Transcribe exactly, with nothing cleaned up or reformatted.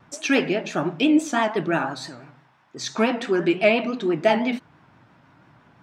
triggered from inside the browser. The script will be able to identify